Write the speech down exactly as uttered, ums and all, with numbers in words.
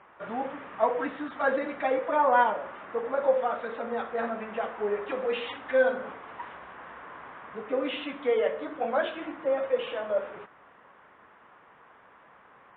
Duplo, aí eu preciso fazer ele cair para lá. Então como é que eu faço? Essa minha perna vem de apoio aqui, eu vou esticando. No que eu estiquei aqui, por mais que ele tenha fechado a